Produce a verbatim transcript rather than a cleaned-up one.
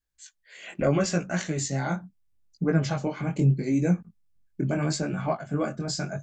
لو مثلا اخر ساعه وانا مش عارف اروح اماكن بعيده، يبقى انا مثلا هوقف الوقت مثلا